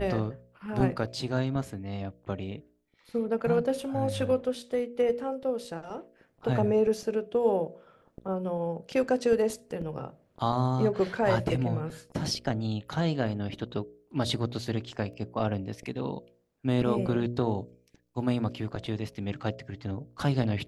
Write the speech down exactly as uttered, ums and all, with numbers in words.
とはい。文化違いますね、やっぱり。そう、だからなん、私も仕はいはい。事していて、担当者とかはいはい。メールすると、あの、休暇中ですっていうのがあよくあ、あ、返ってきでも、ます。確かに海外の人と、まあ、仕事する機会結構あるんですけど、メールを送るええと、ごめん、今休暇中ですってメール返ってくるっていうの、海外の人